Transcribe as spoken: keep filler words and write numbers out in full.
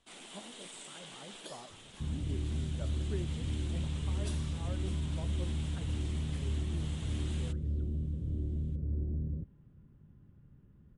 Congress by my thought is the frigid and hard-hearted Muslim type very soon.